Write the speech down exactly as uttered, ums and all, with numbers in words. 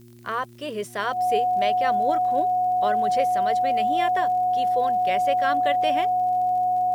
आपके हिसाब से मैं क्या मूर्ख हूँ और मुझे समझ में नहीं आता कि फ़ोन कैसे काम करते हैं?